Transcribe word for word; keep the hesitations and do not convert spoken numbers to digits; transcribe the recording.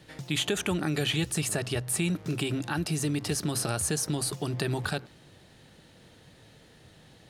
Die Stiftung engagiert sich seit Jahrzehnten gegen Antisemitismus, Rassismus und Demokratie.